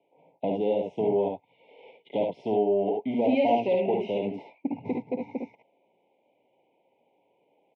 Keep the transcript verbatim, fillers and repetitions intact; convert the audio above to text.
Also er ist so, ich glaube so über zwanzig Prozent.